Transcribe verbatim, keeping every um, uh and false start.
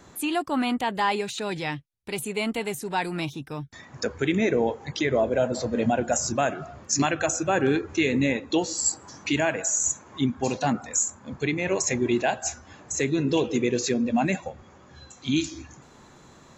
Sí lo comenta Dai Oshoya, presidente de Subaru México. Primero quiero hablar sobre marca Subaru. Marca Subaru tiene dos pilares importantes. Primero, seguridad. Segundo, diversión de manejo. Y